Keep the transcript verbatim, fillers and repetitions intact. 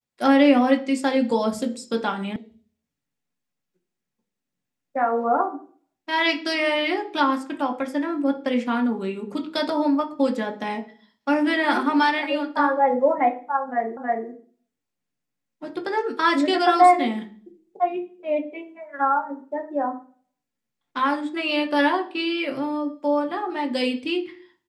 अरे यार, इतनी सारी गॉसिप्स बतानी है। क्या हुआ? यार, एक तो यार क्लास के टॉपर से ना मैं बहुत परेशान हो गई हूँ। खुद का तो होमवर्क हो जाता है और फिर हमारा नहीं है ही होता। पागल, वो है ही पागल पागल। और तो पता है आज क्या मुझे करा पता है। उसने? सही स्टेटिंग है यार, क्या किया? आज उसने ये करा कि अ, वो ना मैं गई थी